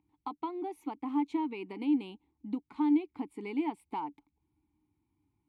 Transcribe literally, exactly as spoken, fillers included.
अपंग स्वतःच्या वेदनेने दुःखाने खचलेले असतात.